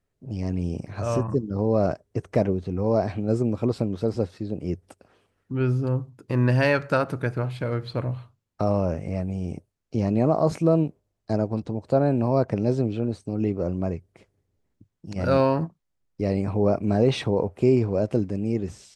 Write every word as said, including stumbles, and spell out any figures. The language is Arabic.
يعني حسيت اه، ان هو اتكروت، اللي هو احنا لازم نخلص المسلسل في سيزون تمانية. بالظبط، النهاية بتاعته كانت وحشة أوي بصراحة. اه يعني، يعني انا اصلا انا كنت مقتنع ان هو كان لازم جون سنو اللي يبقى الملك. يعني اه، يعني هو معلش، هو اوكي هو قتل دانيرس